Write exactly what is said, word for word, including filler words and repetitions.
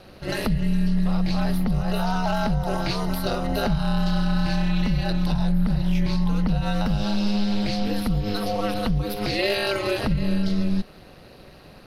Попасть туда, окунуться вдаль. Я так хочу туда. Безумно можно быть первым.